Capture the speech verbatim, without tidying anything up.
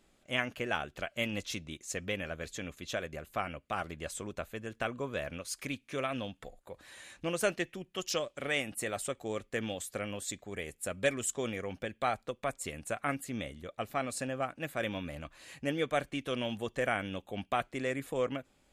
E anche l'altra, N C D, sebbene la versione ufficiale di Alfano parli di assoluta fedeltà al governo, scricchiola non poco. Nonostante tutto ciò, Renzi e la sua corte mostrano sicurezza. Berlusconi rompe il patto, pazienza, anzi meglio, Alfano se ne va, ne faremo meno. Nel mio partito non voteranno compatti le riforme,